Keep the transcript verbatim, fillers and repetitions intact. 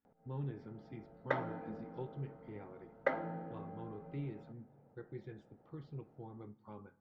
Monism sees Brahman as the ultimate reality, while monotheism represents the personal form of Brahman.